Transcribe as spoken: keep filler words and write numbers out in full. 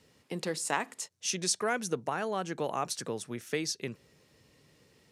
Intersect? She describes the biological obstacles we face in